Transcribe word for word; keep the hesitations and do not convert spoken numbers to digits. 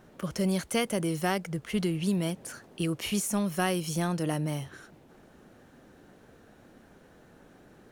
pour tenir tête à des vagues de plus de huit mètres et au puissant va-et-vient de la mer.